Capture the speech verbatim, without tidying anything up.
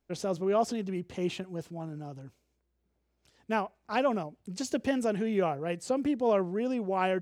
ourselves, but we also need to be patient with one another. Now, I don't know. It just depends on who you are, right? Some people are really wired